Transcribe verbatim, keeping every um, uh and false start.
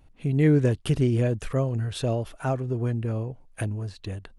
He knew that Kitty had thrown herself out of the window and was dead.